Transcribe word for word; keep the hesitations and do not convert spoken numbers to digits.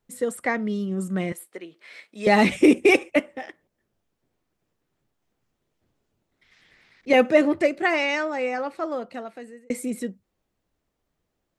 Seus caminhos, mestre. E aí e aí eu perguntei pra ela e ela falou que ela faz exercício